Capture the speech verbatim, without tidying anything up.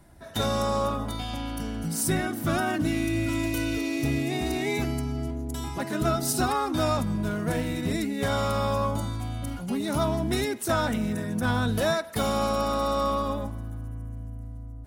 Symphony, like a love song on the radio. When you hold me tight and I let go.